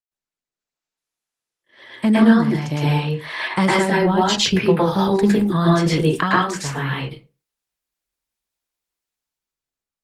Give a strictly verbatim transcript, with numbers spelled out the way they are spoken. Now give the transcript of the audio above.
And on that day, as I watched people holding on to the outside,